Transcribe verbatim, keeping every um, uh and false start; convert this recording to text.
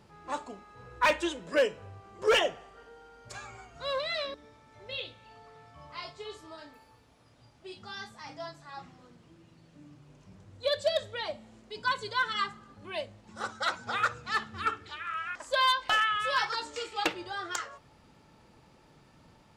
Aku, I choose brain. Brain! Mm-hmm. Me, I choose money. Because I don't have money. You choose brain because you don't have brain. So, two of us choose what we don't have.